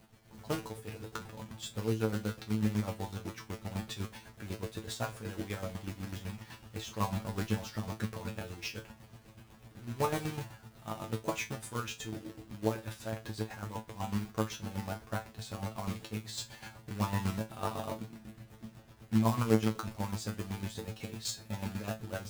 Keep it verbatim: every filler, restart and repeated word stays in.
click or fit other components. Those are the three main levels at which we're going to be able to decipher that we are indeed using a strong, original strong component as we should. When uh, the question refers to what effect does it have upon me personally in my practice on, on the case when um, non-original components have been used in a case, and that lends